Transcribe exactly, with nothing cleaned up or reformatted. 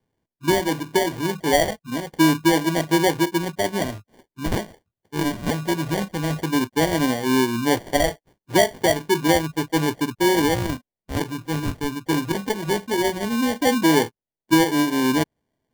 Leva de pezinho, claro, né? Que o P alguma coisa a ver com metadiano, né? A inteligência norte-americana e o Mossad já disseram que o drone foi fornecido pelo Irã, as informações de inteligência, eles vão falar, mas não é tão boa.